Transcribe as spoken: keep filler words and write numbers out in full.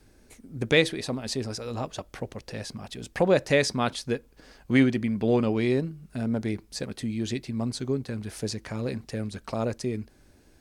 the best way to sum it, I say, is that was a proper test match. It was probably a test match that we would have been blown away in, uh, maybe certainly two years, eighteen months ago, in terms of physicality, in terms of clarity, and